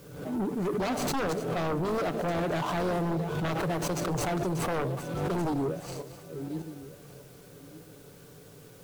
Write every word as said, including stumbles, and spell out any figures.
Last year, uh, we acquired a high-end market access consulting firm in the U S.